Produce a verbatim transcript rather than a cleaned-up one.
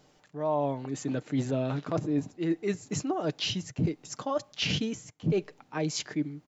Wrong. It's in the freezer cause it's it it's it's not a cheesecake. It's called cheesecake ice cream.